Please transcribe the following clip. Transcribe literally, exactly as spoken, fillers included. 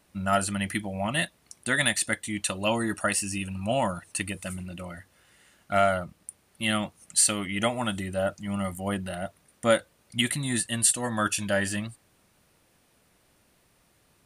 not as many people want it, they're going to expect you to lower your prices even more to get them in the door. Uh, you know, so you don't want to do that. You want to avoid that. But you can use in-store merchandising